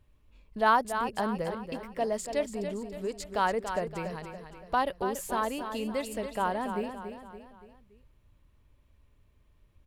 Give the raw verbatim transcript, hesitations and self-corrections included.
ਰਾਜ ਦੇ ਅੰਦਰ ਇੱਕ ਕਲੱਸਟਰ ਦੇ ਰੂਪ ਵਿੱਚ ਕਾਰਜ ਕਰਦੇ ਹਨ, ਪਰ ਉਹ ਸਾਰੇ ਕੇਂਦਰ ਸਰਕਾਰਾਂ ਦੇ